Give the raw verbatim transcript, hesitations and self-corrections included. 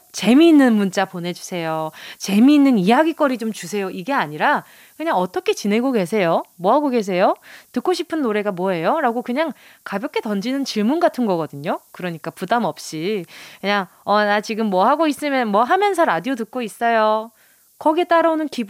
재미있는 문자 보내주세요. 재미있는 이야기거리 좀 주세요. 이게 아니라 그냥 어떻게 지내고 계세요? 뭐하고 계세요? 듣고 싶은 노래가 뭐예요? 라고 그냥 가볍게 던지는 질문 같은 거거든요. 그러니까 부담 없이 그냥 어, 나 지금 뭐 하고 있으면 뭐 하면서 라디오 듣고 있어요. 거기에 따라오는 기,